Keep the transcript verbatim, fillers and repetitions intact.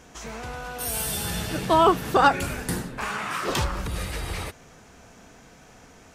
Oh fuck.